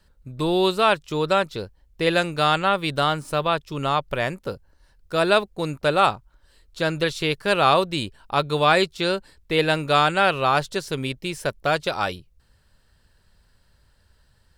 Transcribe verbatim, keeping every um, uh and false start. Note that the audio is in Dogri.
दो ज्हार चौदां च तेलंगाना विधानसभा चुनांऽ परैंत्त, कलवकुंतला चंद्रशेखर राव दी अगुआई च तेलंगाना राश्ट्र समिति सत्ता च आई।